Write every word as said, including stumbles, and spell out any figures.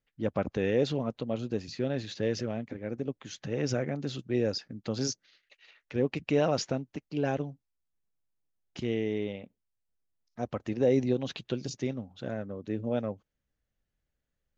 Y aparte de eso, van a tomar sus decisiones y ustedes se van a encargar de lo que ustedes hagan de sus vidas. Entonces, creo que queda bastante claro que a partir de ahí Dios nos quitó el destino. O sea, nos dijo, bueno,